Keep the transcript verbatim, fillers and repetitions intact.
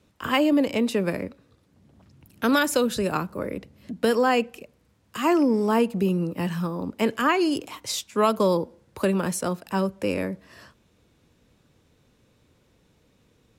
I am an introvert. I'm not socially awkward, but like, I like being at home, and I struggle putting myself out there.